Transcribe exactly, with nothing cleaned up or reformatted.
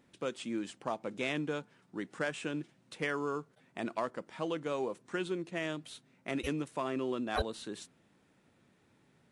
But used propaganda, repression, terror, an archipelago of prison camps, and in the final analysis,